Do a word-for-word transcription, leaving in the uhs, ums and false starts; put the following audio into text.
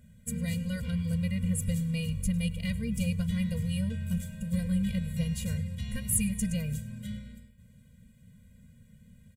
Wrangler Unlimited has been made to make every day behind the wheel a thrilling adventure. Come see it today.